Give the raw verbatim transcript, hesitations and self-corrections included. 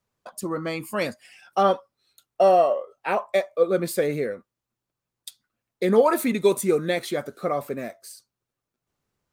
to remain friends. Um, uh, I'll, uh, let me say here, in order for you to go to your next, you have to cut off an ex.